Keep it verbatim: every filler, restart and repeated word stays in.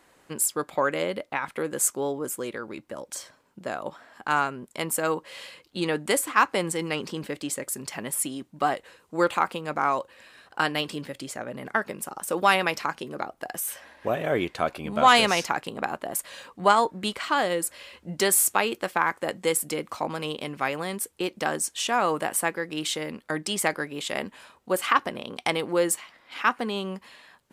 It's reported after the school was later rebuilt, though. Um, and so, you know, this happens in nineteen fifty-six in Tennessee, but we're talking about uh, nineteen fifty-seven in Arkansas. So why am I talking about this? Why are you talking about Why this? am I talking about this? Well, because despite the fact that this did culminate in violence, it does show that segregation or desegregation was happening, and it was happening